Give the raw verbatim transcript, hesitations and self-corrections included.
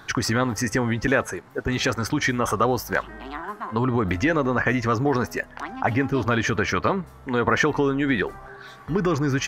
семян систему вентиляции. Это несчастный случай на садоводстве. Но в любой беде надо находить возможности. Агенты узнали что-то что-то, но я прощелкал и не увидел. Мы должны изучить